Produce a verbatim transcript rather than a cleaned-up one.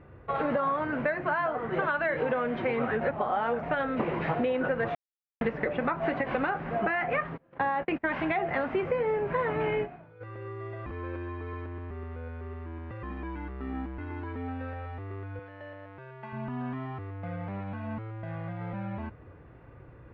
Udon. There's uh, some other udon chains as well. Some names of the description box, so check them out. But yeah, uh, thanks for watching, guys, and I'll see you soon. Bye!